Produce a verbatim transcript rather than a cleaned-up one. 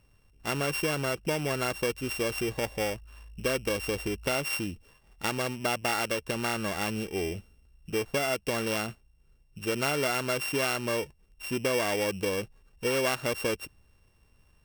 Ame sia ame kpɔ mɔ na fetrisɔsɔe xɔxɔ de dɔ sɔsɔetɔ si ame baba aɖeke manɔ anyi o. Ɖoƒe etɔ̃lia, dze na le ame sia ame si be wòawɔ dɔ eye woaxe fetri